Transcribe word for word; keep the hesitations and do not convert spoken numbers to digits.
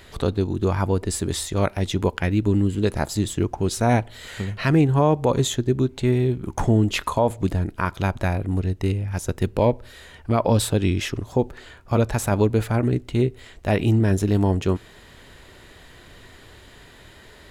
افتاده بود و حوادث بسیار عجیب و غریب و نزول تفسیر سوره کوثر، همه اینها باعث شده بود که کنجکاو بودن اغلب در مورد حضرت باب و آثار ایشون. خب حالا تصور بفرمایید که در این منزل امام جمعه